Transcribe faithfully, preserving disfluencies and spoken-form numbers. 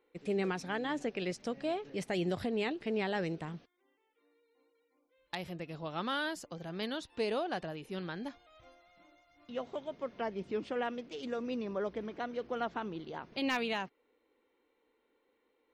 Tiene más ganas de que les toque y está yendo genial, genial la venta. Hay gente que juega más, otra menos, pero la tradición manda. Yo juego por tradición solamente y lo mínimo, lo que me cambio con la familia. En Navidad.